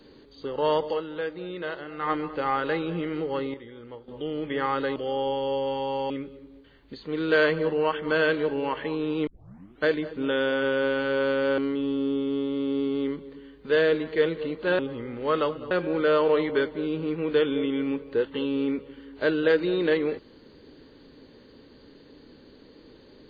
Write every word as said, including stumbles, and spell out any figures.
صراط الذين أنعمت عليهم غير المغضوب عليهم. بسم الله الرحمن الرحيم. ألف لام ميم. ذلك الكتاب ولا الضب لا ريب فيه هدى للمتقين الذين يؤمنون